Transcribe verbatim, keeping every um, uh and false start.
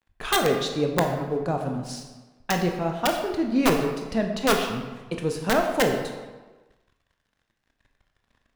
Courage, the abominable governess! And if her husband had yielded to temptation, it was her fault.